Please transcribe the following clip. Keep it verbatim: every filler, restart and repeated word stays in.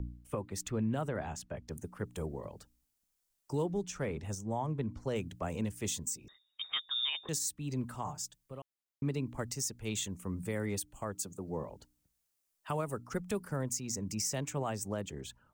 focus to another aspect of the crypto world. Global trade has long been plagued by inefficiencies, not just speed and cost, but also limiting participation from various parts of the world. However, cryptocurrencies and decentralized ledgers